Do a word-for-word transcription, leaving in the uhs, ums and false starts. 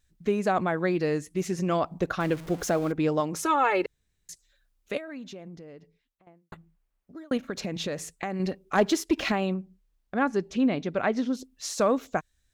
these aren't my readers. This is not the kind of books I want to be alongside. It's very gendered and really pretentious. And I just became, I mean, I was a teenager, but I just was so fascinated